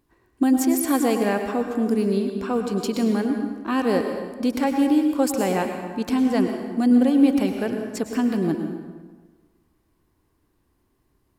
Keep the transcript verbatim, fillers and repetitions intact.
मोनसे साजायग्रा फावखुंग्रिनि फाव दिन्थिदोंमोन आरो दिथागिरि ख'स्लाया बिथांजों मोनब्रै मेथाइफोर सेबखांदोंमोन।